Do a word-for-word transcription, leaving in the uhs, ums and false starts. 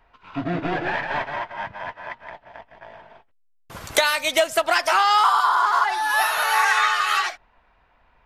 Cha cái dân sắp ra trời.